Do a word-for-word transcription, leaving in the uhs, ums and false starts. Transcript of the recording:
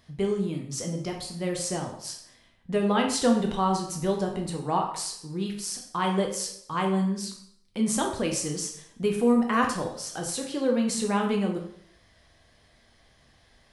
billions in the depths of their cells. Their limestone deposits build up into rocks, reefs, islets, islands. In some places, they form atolls, a circular ring surrounding a